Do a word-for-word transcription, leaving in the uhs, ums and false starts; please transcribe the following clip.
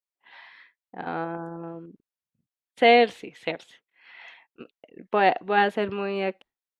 Am, Cersei, Cersei. Voy a, voy a ser muy